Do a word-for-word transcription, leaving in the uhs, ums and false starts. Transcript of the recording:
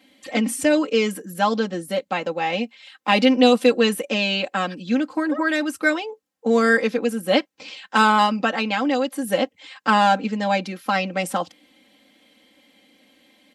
And so is Zelda the Zit, by the way. I didn't know if it was a um, unicorn horn I was growing or if it was a zit, um, but I now know it's a zit, um, even though I do find myself